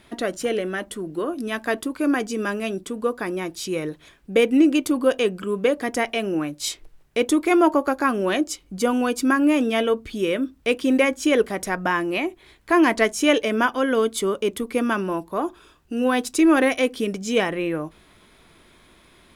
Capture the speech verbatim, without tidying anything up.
ng'ato achiel ema tugo, nyaka tuke ma ji mang'eny tugo kanyachiel, bed ni gitugo e grube kata e ng'wech. E tuke moko kaka ng'wech, jong'wech mang'eny nyalo piem e kinde achiel kata bang'e. Ka ng'ato achiel ema olocho e tuke mamoko, ng'wech timore e kind ji ariyo.